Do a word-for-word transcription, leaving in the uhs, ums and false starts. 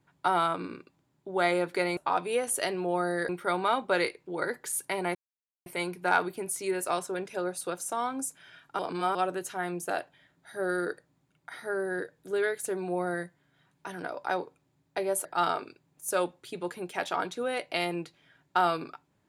um, way of getting obvious and more promo, but it works. And I think that we can see this also in Taylor Swift songs. Um, a lot of the times that her her lyrics are more, I don't know, I, I guess, um, so people can catch on to it. And um,